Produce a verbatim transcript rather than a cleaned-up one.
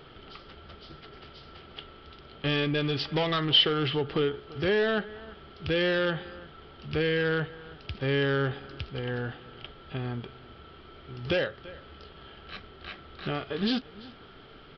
And then this long arm inserters, we'll put it there, there, there, there, there, and there. Now, this is